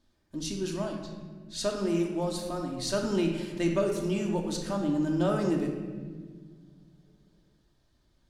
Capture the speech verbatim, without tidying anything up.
And she was right. Suddenly it was funny. Suddenly they both knew what was coming, and the knowing of it